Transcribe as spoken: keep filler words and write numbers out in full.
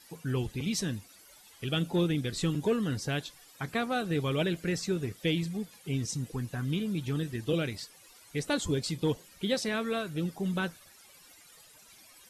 lo utilizan. El banco de inversión Goldman Sachs acaba de evaluar el precio de Facebook en cincuenta mil millones de dólares. Es tal su éxito que ya se habla de un comeback